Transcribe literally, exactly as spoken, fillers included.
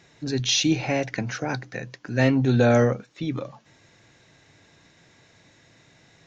that she had contracted glandular fever.